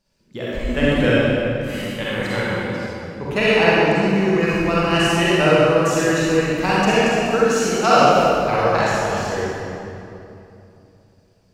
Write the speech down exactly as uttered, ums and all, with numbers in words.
Yeah, thank you. Okay, I will leave you with one last bit of World Series related content, courtesy of our past